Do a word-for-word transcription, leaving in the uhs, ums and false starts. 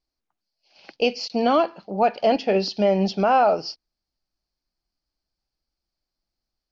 It's not what enters men's mouths